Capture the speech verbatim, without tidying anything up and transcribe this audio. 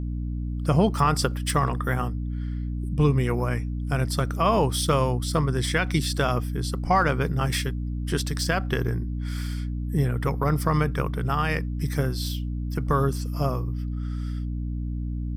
The whole concept of charnel ground blew me away. And it's like, oh, so some of this yucky stuff is a part of it, and I should just accept it and, you know, don't run from it, don't deny it, because the birth of